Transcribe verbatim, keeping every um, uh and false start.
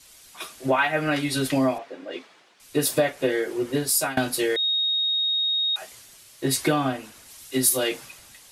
Why haven't I used this more often? Like, this Vector with this silencer, this gun is like